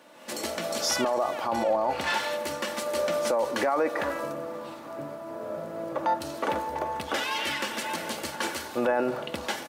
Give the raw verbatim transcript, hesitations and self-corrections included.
Smell that palm oil. So garlic, and then